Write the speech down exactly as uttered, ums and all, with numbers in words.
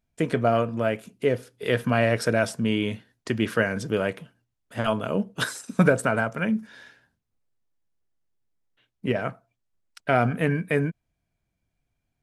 think about like if if my ex had asked me to be friends, I'd be like, hell no, that's not happening. Yeah. Um, and and